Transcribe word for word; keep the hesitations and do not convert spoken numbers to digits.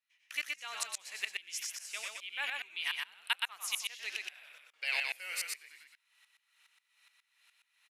président du conseil d'administration, et Marie Miha, apprentie chef de cœur. Ben, on fait un